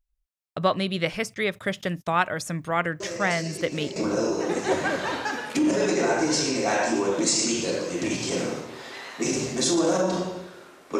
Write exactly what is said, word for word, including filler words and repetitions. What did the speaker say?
about maybe the history of Christian thought or some broader trends that may...